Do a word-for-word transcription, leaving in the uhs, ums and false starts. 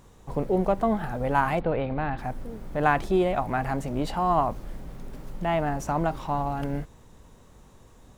คุณอุ้มก็ต้องหาเวลาให้ตัวเองมากครับเวลาที่ได้ออกมาทำสิ่งที่ชอบได้มาซ้อมละคร